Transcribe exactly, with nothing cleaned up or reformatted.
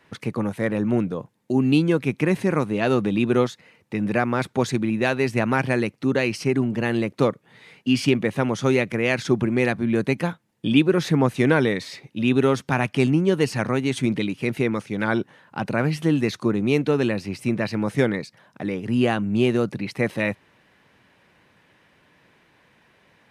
que conocer el mundo. Un niño que crece rodeado de libros tendrá más posibilidades de amar la lectura y ser un gran lector. ¿Y si empezamos hoy a crear su primera biblioteca? Libros emocionales, libros para que el niño desarrolle su inteligencia emocional a través del descubrimiento de las distintas emociones, alegría, miedo, tristeza, etcétera.